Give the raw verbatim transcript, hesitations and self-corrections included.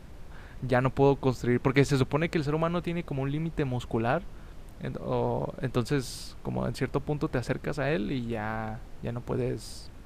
ya no puedo construir, porque se supone que el ser humano tiene como un límite muscular, en, o, entonces como en cierto punto te acercas a él y ya, ya no puedes